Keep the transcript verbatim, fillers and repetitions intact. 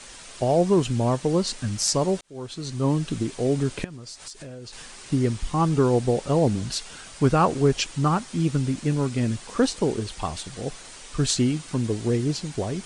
all those marvelous and subtle forces known to the older chemists as the imponderable elements, without which not even the inorganic crystal is possible, proceed from the rays of light?